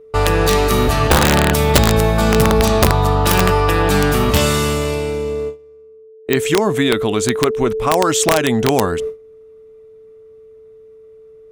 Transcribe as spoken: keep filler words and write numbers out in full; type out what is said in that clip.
If your vehicle is equipped with power sliding doors,